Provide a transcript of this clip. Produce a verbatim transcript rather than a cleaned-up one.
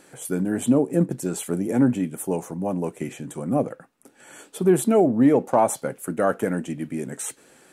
then there is no impetus for the energy to flow from one location to another. So there's no real prospect for dark energy to be an exp